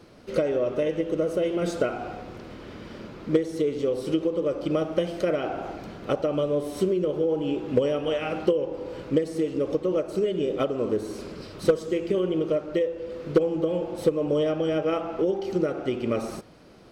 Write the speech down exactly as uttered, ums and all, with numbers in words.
機会を与えてくださいました。メッセージをすることが決まった日から頭の隅の方にもやもやとメッセージのことが常にあるのです。そして今日に向かってどんどんそのもやもやが大きくなっていきます。